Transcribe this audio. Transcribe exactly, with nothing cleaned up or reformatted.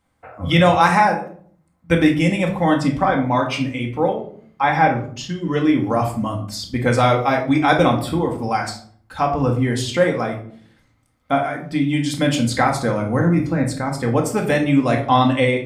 You know, I had the beginning of quarantine, probably March and April. I had two really rough months because I, I we I've been on tour for the last couple of years straight. Like, uh, you just mentioned Scottsdale. Like, where are we playing Scottsdale? What's the venue like on a